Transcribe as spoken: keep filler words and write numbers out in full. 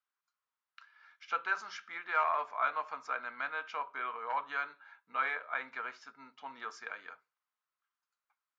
Stattdessen spielte er auf einer von seinem Manager Bill Riordan neu eingerichteten Turnierserie.